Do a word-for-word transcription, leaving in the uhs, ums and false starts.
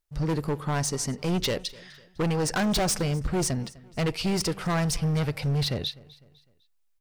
political crisis in Egypt when he was unjustly imprisoned and accused of crimes he never committed.